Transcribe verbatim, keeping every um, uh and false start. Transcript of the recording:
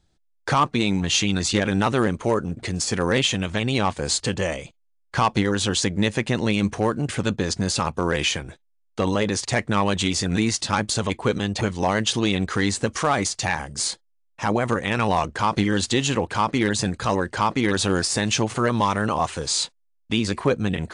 Copying machine is yet another important consideration of any office today. Copiers are significantly important for the business operation. The latest technologies in these types of equipment have largely increased the price tags. However, analog copiers, digital copiers, and color copiers are essential for a modern office. These equipment include